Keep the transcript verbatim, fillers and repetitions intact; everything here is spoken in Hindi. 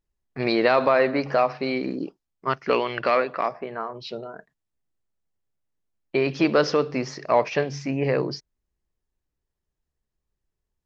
मीरा बाई भी काफी, मतलब उनका भी काफी नाम सुना है। एक ही बस वो तीस ऑप्शन सी है उस।